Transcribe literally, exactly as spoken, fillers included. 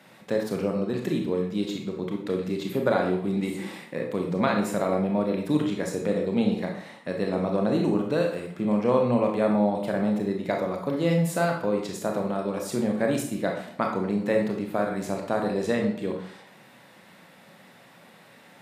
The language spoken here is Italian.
terzo giorno del Triduo, il dieci, dopo tutto il dieci febbraio, quindi eh, poi domani sarà la memoria liturgica, sebbene domenica, eh, della Madonna di Lourdes. Il primo giorno lo abbiamo chiaramente dedicato all'accoglienza, poi c'è stata un'adorazione eucaristica, ma con l'intento di far risaltare l'esempio